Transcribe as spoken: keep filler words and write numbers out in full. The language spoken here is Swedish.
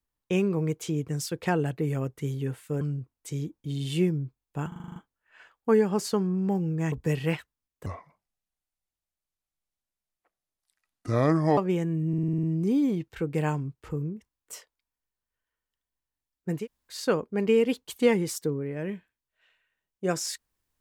En gång i tiden så kallade jag det ju för anti-gympa. Och jag har så många att berätta. Där har vi en ny programpunkt. Men det är också, men det är riktiga historier. Jag